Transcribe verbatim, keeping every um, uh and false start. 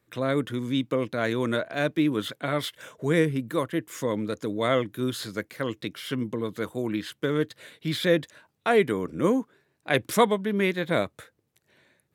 Cloud, who rebuilt Iona Abbey, was asked where he got it from that the wild goose is the Celtic symbol of the Holy Spirit. He said, "I don't know. I probably made it up."